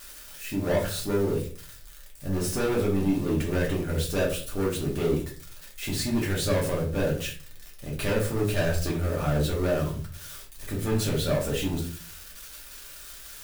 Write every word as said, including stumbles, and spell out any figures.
She walked slowly, and instead of immediately directing her steps towards the gate, she seated herself on a bench and carefully casting her eyes around to convince herself that she was